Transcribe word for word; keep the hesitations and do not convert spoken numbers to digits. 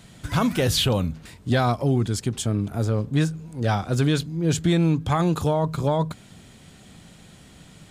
Pumpgas schon. Ja, oh, das gibt's schon. Also wir, ja, also wir, wir spielen Punk, Rock, Rock.